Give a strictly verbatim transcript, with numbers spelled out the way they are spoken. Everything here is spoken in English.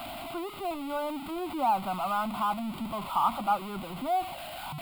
Please frame your enthusiasm around having people talk about your business